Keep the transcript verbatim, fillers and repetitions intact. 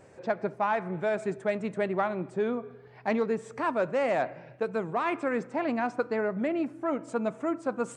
chapter five and verses twenty, twenty-one and two, and you'll discover there that the writer is telling us that there are many fruits, and the fruits of the